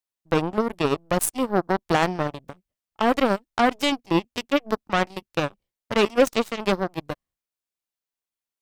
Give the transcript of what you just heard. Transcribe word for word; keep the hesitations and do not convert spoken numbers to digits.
ಬೆಂಗಳೂರಿಗೆ ಬಸ್ಲಿ ಹೋಗೋ ಪ್ಲಾನ್ ಮಾಡಿದ್ದೆ. ಆದ್ರೆ ಅರ್ಜೆಂಟ್ಲಿ ಟಿಕೆಟ್ ಬುಕ್ ಮಾಡ್ಲಿಕ್ಕೆ ರೈಲ್ವೆ ಸ್ಟೇಷನ್ಗೆ ಹೋಗಿದ್ದೆ.